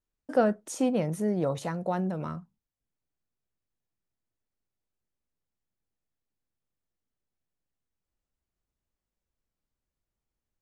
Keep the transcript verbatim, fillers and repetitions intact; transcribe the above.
这个七点是有相关的吗？